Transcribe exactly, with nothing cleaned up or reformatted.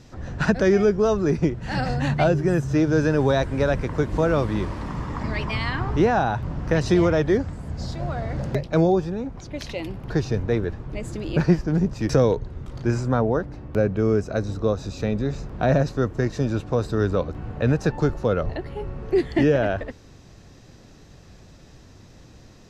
I thought okay. you looked lovely. Oh, I was gonna see if there's any way I can get like a quick photo of you. Right now? Yeah. Can I show you what I do? Sure. And what was your name? It's Christian. Christian, David. Nice to meet you. Nice to meet you. So, this is my work. What I do is I just go up to strangers. I ask for a picture and just post the result. And it's a quick photo. Okay. Yeah.